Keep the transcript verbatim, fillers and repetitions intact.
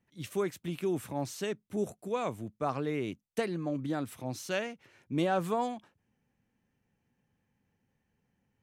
Il faut expliquer aux Français pourquoi vous parlez tellement bien le français, mais avant...